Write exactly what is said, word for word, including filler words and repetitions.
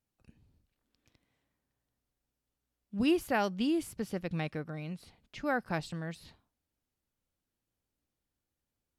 We sell these specific microgreens to our customers